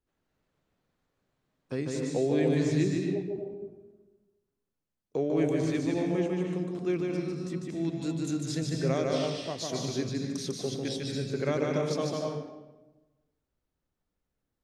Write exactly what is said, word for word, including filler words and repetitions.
É isso. Ou o invisível, ou o invisível, ou mesmo aquele poder de, tipo, de, de, de desintegrar. Pá, se eu, que se eu conseguisse desintegrar, era a versão.